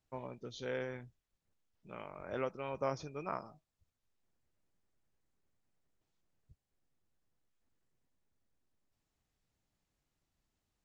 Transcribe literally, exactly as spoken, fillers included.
No, entonces, no, el otro no estaba haciendo nada.